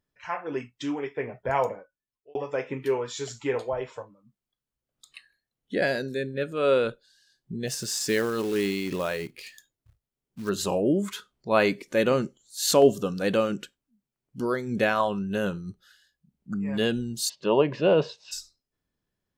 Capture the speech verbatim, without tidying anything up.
can't really do anything about it. All that they can do is just get away from them. Yeah, and they're never necessarily, like, resolved. Like, they don't solve them. They don't bring down Nim. Yeah. Nim still exists.